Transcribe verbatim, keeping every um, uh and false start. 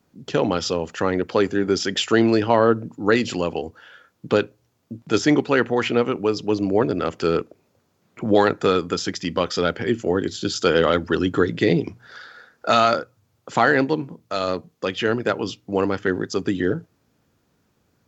kill myself trying to play through this extremely hard rage level. But the single player portion of it was was more than enough to warrant the the sixty bucks that I paid for it. It's just a, a really great game. Uh, Fire Emblem, uh, like Jeremy, that was one of my favorites of the year.